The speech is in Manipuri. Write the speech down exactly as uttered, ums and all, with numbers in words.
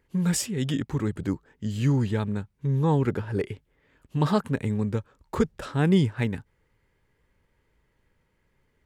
ꯉꯁꯤ ꯑꯩꯒꯤ ꯏꯄꯨꯔꯣꯏꯕꯗꯨ ꯌꯨ ꯌꯥꯝꯅ ꯉꯥꯎꯔꯒ ꯍꯜꯂꯛꯑꯦ꯫ ꯃꯍꯥꯛꯅ ꯑꯩꯉꯣꯟꯗ ꯈꯨꯠ ꯊꯥꯅꯤ ꯍꯥꯏꯅ